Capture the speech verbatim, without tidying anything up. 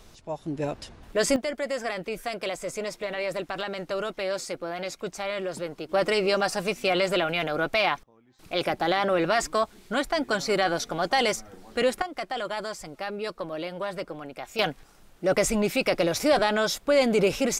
Los intérpretes garantizan que las sesiones plenarias del Parlamento Europeo se puedan escuchar en los veinticuatro idiomas oficiales de la Unión Europea. El catalán o el vasco no están considerados como tales, pero están catalogados en cambio como lenguas de comunicación, lo que significa que los ciudadanos pueden dirigirse